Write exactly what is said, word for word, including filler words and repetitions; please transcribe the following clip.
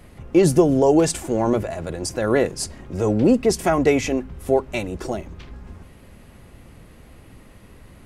is the lowest form of evidence there is, the weakest foundation for any claim.